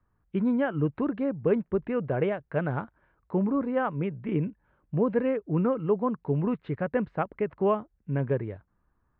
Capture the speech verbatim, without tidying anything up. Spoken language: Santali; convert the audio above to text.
ᱤᱧ ᱤᱧᱟᱹᱜ ᱞᱩᱛᱩᱨ ᱜᱮ ᱵᱟᱹᱧ ᱯᱟᱹᱛᱭᱟᱹᱣ ᱫᱟᱲᱮᱭᱟᱜ ᱠᱟᱱᱟ ! ᱠᱩᱢᱲᱩ ᱨᱮᱭᱟᱜ ᱢᱤᱫ ᱫᱤᱱ ᱢᱩᱫᱽᱨᱮ ᱩᱱᱟᱹᱜ ᱞᱚᱜᱚᱱ ᱠᱩᱢᱲᱩ ᱪᱮᱠᱟᱛᱮᱢ ᱥᱟᱵ ᱠᱮᱫ ᱠᱚᱣᱟ? (ᱱᱟᱜᱟᱨᱤᱭᱟᱹ)